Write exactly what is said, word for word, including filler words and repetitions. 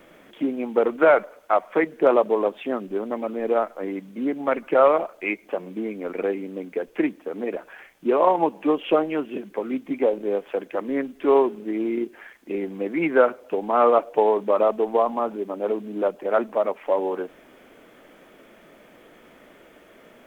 Si en verdad afecta a la población de una manera eh, bien marcada, es también el régimen castrista. Mira, llevábamos dos años de políticas de acercamiento, de eh, medidas tomadas por Barack Obama de manera unilateral para favorecer